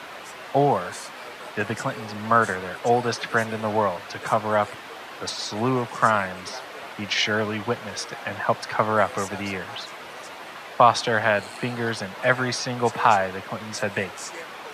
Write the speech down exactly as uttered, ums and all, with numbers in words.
Or did the Clintons murder their oldest friend in the world to cover up the slew of crimes he'd surely witnessed and helped cover up over the years? Foster had fingers in every single pie the Clintons had baked,